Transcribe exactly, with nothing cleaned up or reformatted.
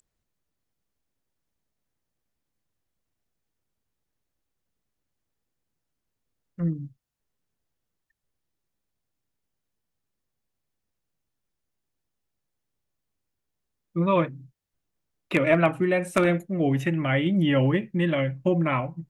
Ừ. Đúng rồi, kiểu em làm freelancer em cũng ngồi trên máy nhiều ấy nên là hôm nào